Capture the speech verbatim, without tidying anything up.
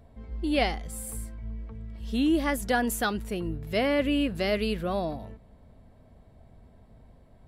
Yes. He has done something very, very wrong.